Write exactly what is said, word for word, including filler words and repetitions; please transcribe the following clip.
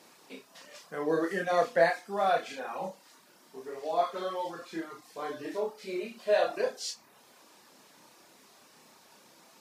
And we're in our back garage now. We're going to walk on over to my little teeny cabinets.